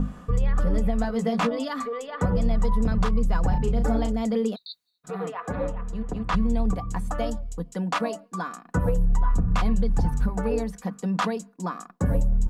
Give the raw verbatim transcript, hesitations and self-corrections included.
Killers and robbers, that Julia. Fucking that bitch with my boobies, I white beat her tongue like Natalia. Uh, uh, you, you, you know that I stay with them great lines. And bitches' careers cut them break lines.